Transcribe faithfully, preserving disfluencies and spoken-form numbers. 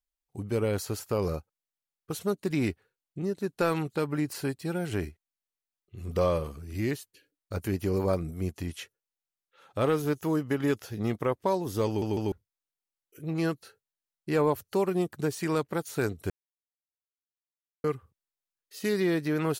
убирая со стола. «Посмотри, нет ли там таблицы тиражей?» «Да, есть», — ответил Иван Дмитрич. «А разве твой билет не пропал за Лулу?» «Нет, я во вторник носила проценты. Серия девяносто